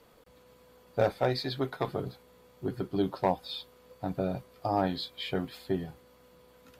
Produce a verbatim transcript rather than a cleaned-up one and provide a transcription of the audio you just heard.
Their faces were covered with the blue cloths, and their eyes showed fear.